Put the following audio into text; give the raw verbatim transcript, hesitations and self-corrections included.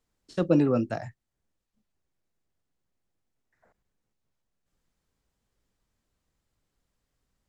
से पनीर बनता है?